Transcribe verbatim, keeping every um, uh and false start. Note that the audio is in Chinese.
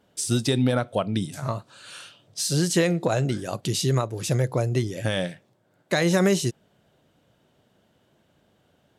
时间要怎么管理啊？哦、时间管理哦，其实嘛无什么管理的，该什么时